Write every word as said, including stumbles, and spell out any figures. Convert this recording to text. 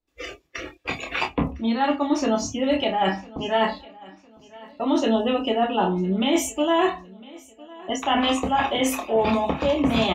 Mirar cómo se nos debe quedar, mirar cómo se nos debe quedar la mezcla. Esta mezcla es homogénea.